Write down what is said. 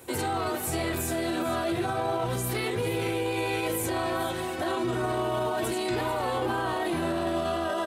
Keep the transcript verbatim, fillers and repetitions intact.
Идет сердце мое, стремится, там Родина моя.